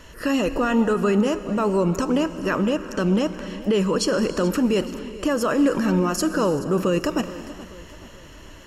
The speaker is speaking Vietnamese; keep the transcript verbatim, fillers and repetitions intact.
Khai hải quan đối với nếp bao gồm thóc nếp, gạo nếp, tấm nếp để hỗ trợ hệ thống phân biệt, theo dõi lượng hàng hóa xuất khẩu đối với các mặt